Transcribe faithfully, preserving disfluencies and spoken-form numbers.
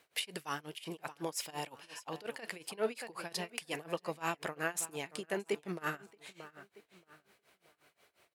všit vánoční atmosféru. Autorka Květinových kuchařek Jana Vlková pro nás nějaký ten tip má.